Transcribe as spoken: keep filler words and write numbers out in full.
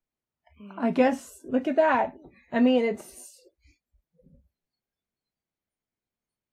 I guess, look at that. I mean, it's...